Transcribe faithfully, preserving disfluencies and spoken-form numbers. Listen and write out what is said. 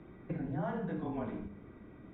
யார் இந்த கோமாளி?